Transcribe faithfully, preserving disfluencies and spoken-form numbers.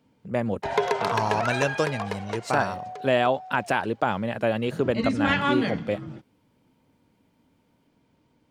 ได้หมดอ๋อมันเริ่มต้นอย่างนี้หรือเปล่าแล้วอาจจะหรือเปล่าไม่แน่แต่อันนี้คือเป็นตำนานที่ผมไป